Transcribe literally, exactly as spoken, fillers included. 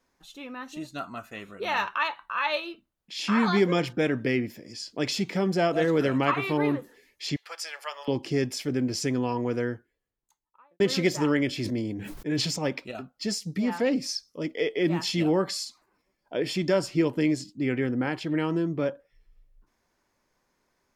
Do you, Matthew? She's not my favorite. Yeah, no. I, I. She would like be a her. much better babyface. Like she comes out That's there with great. her microphone. With... She puts it in front of the little kids for them to sing along with her. Then she gets to the ring and she's mean, and it's just like, yeah. just be yeah. a face. Like, and yeah. she yeah. works. Uh, she does heel things, you know, during the match every now and then, but